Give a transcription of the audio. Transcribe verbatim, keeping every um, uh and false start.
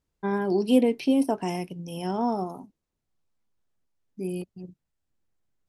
아, 우기를 피해서 가야겠네요. 네.